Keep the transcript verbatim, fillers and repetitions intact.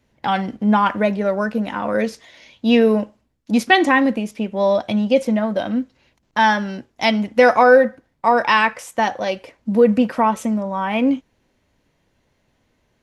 on not regular working hours, you you spend time with these people and you get to know them. Um, and there are are acts that like would be crossing the line.